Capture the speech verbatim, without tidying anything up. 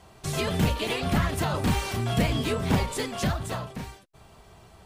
You pick it in Kanto, then you head to Johto.